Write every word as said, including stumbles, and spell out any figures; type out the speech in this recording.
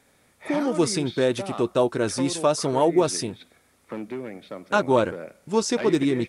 Como você impede que Total Crazes façam algo assim? Agora, você poderia me